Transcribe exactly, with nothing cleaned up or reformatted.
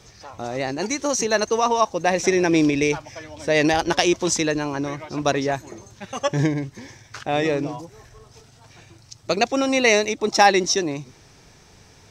Uh, ayan, nandito sila, natuwa ho ako dahil sila namimili. So ayan, nakaipon sila ng ano, ng barya. Ayun. Pag napuno nila yun, ipon challenge yun eh.